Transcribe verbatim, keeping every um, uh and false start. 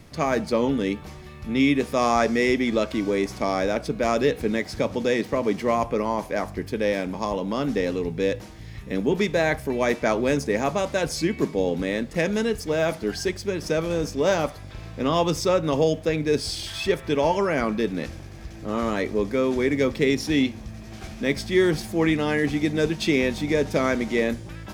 tides only. Knee to thigh, maybe lucky waist high. That's about it for the next couple days. Probably dropping off after today on Mahalo Monday a little bit. And we'll be back for Wipeout Wednesday. How about that Super Bowl, man? Ten minutes left or six minutes, seven minutes left. And all of a sudden the whole thing just shifted all around, didn't it? All right, well, go. Way to go, K C. Next year's forty-niners, you get another chance. You got time again.